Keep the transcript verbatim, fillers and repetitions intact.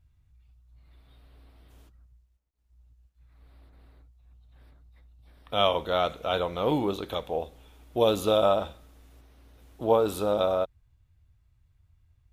Oh God, I don't know who was a couple. Was uh was uh